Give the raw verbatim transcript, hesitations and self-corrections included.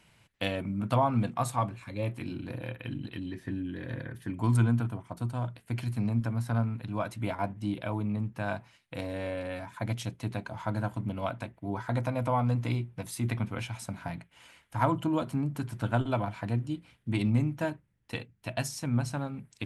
آم، طبعا من اصعب الحاجات ال- ال- اللي في ال- في الجولز اللي انت بتبقى حاططها، فكره ان انت مثلا الوقت بيعدي، او ان انت آه، حاجه تشتتك او حاجه تاخد من وقتك. وحاجه تانية طبعا ان انت ايه نفسيتك ما تبقاش احسن حاجه. فحاول طول الوقت ان انت تتغلب على الحاجات دي بان انت ت- تقسم مثلا